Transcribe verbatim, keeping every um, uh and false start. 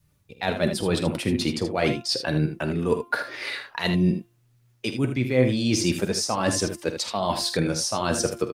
Advent's always an opportunity to wait and, and look. And it would be very easy for the size of the task and the size of the